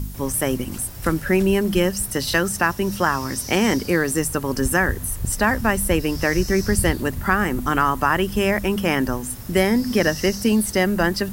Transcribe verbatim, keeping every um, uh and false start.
savings. From premium gifts to show-stopping flowers and irresistible desserts, start by saving thirty-three percent with Prime on all body care and candles. Then get a fifteen-stem bunch of